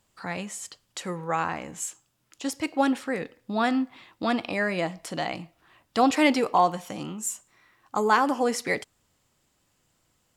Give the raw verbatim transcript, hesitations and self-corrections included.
Christ to rise. Just pick one fruit, one, one area today. Don't try to do all the things. Allow the Holy Spirit to